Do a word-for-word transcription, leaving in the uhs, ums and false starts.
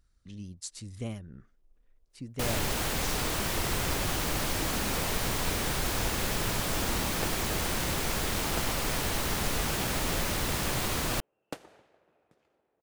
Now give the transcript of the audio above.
leads to them, to their